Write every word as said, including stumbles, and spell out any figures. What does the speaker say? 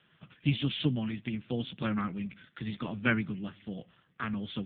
he's just someone who's being forced to play on right wing because he's got a very good left foot and also